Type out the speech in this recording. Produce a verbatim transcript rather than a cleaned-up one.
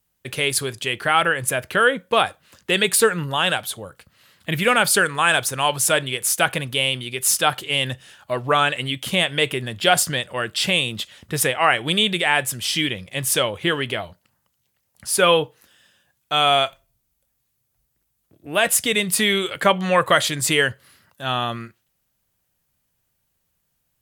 the case with Jay Crowder and Seth Curry, but they make certain lineups work. And if you don't have certain lineups, then all of a sudden you get stuck in a game, you get stuck in a run, and you can't make an adjustment or a change to say, all right, we need to add some shooting. And so here we go. So uh, let's get into a couple more questions here. Um,